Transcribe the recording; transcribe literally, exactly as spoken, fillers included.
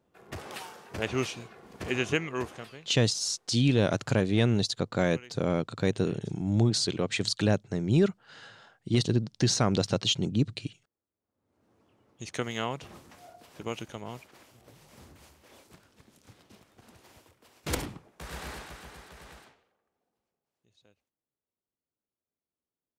Часть стиля, откровенность какая-то, какая-то мысль, вообще взгляд на мир. Если ты, ты сам достаточно гибкий. He's coming out. He's about to come out.